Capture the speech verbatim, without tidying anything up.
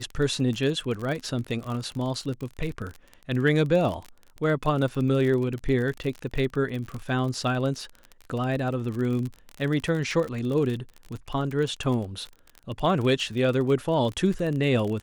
These personages would write something on a small slip of paper and ring a bell, whereupon a familiar would appear, take the paper in profound silence, glide out of the room, and return shortly loaded with ponderous tomes, upon which the other would fall tooth and nail with